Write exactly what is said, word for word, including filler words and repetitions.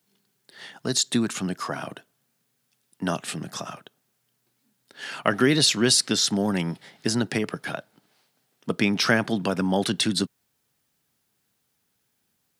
Let's do it from the crowd, not from the cloud. Our greatest risk this morning isn't a paper cut, but being trampled by the multitudes of